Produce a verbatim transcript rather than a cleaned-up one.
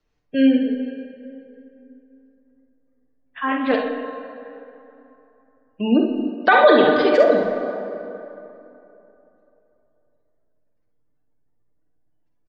嗯，看着，嗯，当过你的配重吗？